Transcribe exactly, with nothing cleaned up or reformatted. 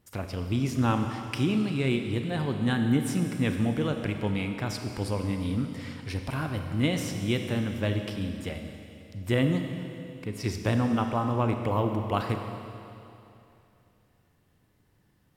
Stratil význam, kým jej jedného dňa necinkne v mobile pripomienka s upozornením, že práve dnes je ten veľký deň. Deň, keď si s Benom naplánovali plavbu plachet